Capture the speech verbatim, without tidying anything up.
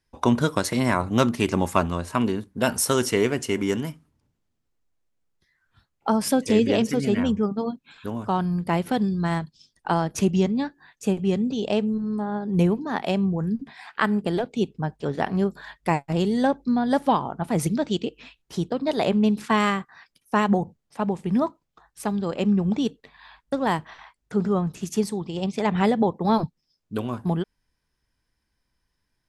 Công thức nó sẽ như nào? Ngâm thịt là một phần rồi, xong đến đoạn sơ chế và chế biến ấy. Ờ, sơ Chế chế thì biến em sẽ sơ như chế bình nào? thường thôi. Đúng rồi. Còn cái phần mà ờ, chế biến nhá, chế biến thì em ờ, nếu mà em muốn ăn cái lớp thịt mà kiểu dạng như cái lớp lớp vỏ nó phải dính vào thịt ấy, thì tốt nhất là em nên pha pha bột, pha bột với nước, xong rồi em nhúng thịt. Tức là thường thường thì chiên xù thì em sẽ làm hai lớp bột đúng không? Đúng rồi. Một